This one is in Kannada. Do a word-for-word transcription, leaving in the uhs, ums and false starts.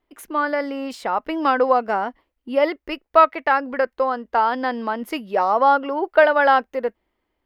ಫಿನಿಕ್ಸ್ ಮಾಲಲ್ಲಿ ಶಾಪಿಂಗ್ ಮಾಡುವಾಗ ಎಲ್ಲ್ ಪಿಕ್ ಪಾಕೆಟ್ ಆಗ್ಬಿಡತ್ತೋ ಅಂತ ನನ್ ಮನ್ಸಿಗ್ ಯಾವಾಗ್ಲೂ ಕಳವಳ ಆಗ್ತಿರತ್ತೆ.